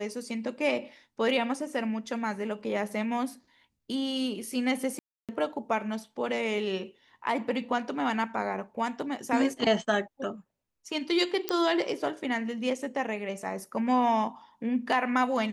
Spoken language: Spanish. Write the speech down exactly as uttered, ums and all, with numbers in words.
eso. Siento que podríamos hacer mucho más de lo que ya hacemos y sin necesidad de preocuparnos por el, ay, pero ¿y cuánto me van a pagar? ¿Cuánto me, Mm, sabes? Como exacto. siento yo que todo el- eso al final del día se te regresa, es como un karma bueno